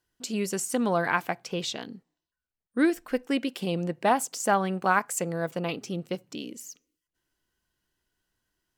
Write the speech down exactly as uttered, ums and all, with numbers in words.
to use a similar affectation. Ruth quickly became the best-selling black singer of the nineteen fifties.